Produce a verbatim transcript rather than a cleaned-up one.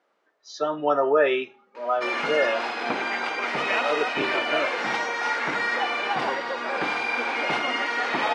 Some went away while I was there. Other people don't.